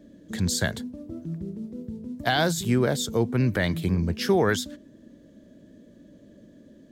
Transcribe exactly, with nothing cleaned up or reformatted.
consent. As U S open banking matures,